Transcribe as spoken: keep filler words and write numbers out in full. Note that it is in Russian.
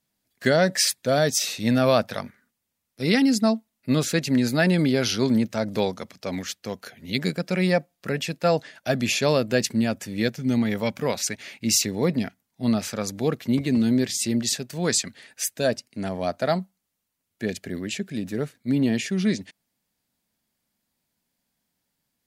Как стать инноватором? Я не знал, но с этим незнанием я жил не так долго, потому что книга, которую я прочитал, обещала дать мне ответы на мои вопросы. И сегодня у нас разбор книги номер семьдесят восемь «Стать инноватором. Пять привычек лидеров, меняющих жизнь».